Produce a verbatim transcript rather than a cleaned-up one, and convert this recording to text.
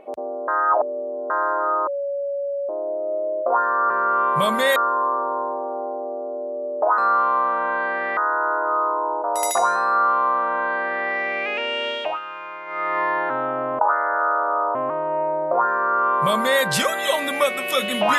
My man. My man Junior on the motherfucking beat.